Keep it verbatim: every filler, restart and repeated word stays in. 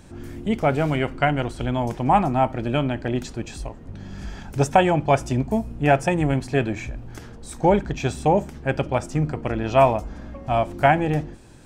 и кладем ее в камеру соляного тумана на определенное количество часов. Достаем пластинку и оцениваем следующее. Сколько часов эта пластинка пролежала в камере